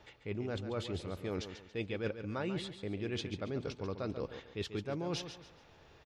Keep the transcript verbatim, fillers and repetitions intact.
en unhas boas instalacións. Ten que haber máis e mellores equipamentos, polo tanto, escoitamos